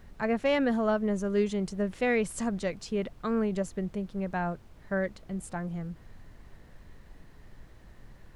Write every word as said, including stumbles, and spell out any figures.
Agafea Mihailovna's allusion to the very subject he had only just been thinking about hurt and stung him.